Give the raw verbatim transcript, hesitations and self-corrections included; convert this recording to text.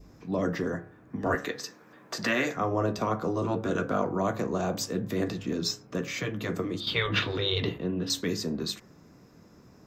larger market. Today, I want to talk a little bit about Rocket Lab's advantages that should give them a huge lead in the space industry.